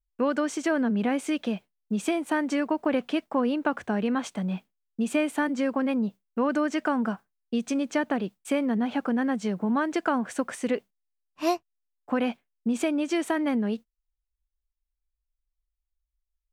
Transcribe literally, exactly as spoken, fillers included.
労働市場の未来推計、にせんさんじゅうごこれ結構インパクトありましたね。にせんさんじゅうごねんに労働時間がいちにちあたりせんななひゃくななじゅうごまんじかん不足する。え？これ、にせんにじゅうさんねんのいっ